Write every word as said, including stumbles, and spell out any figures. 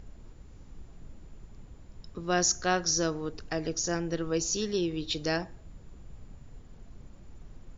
Вас как зовут? Александр Васильевич, да?